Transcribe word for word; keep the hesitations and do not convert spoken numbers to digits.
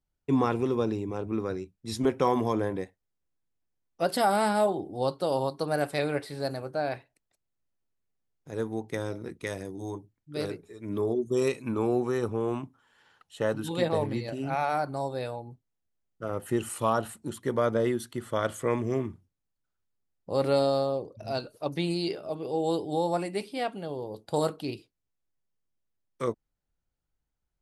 ये मार्वल वाली, मार्वल वाली जिसमें टॉम हॉलैंड है। अच्छा हाँ हाँ, वो तो वो तो मेरा फेवरेट सीजन है, पता है। अरे वो क्या, क्या है वो, मेरी नो वे, नो वे होम शायद नो उसकी वे होम पहली ही है, थी। हाँ नो वे होम। आ, फिर फार, उसके बाद आई उसकी फार फ्रॉम होम। और अ, अभी अब वो वो वाली देखी है आपने, वो थोर की?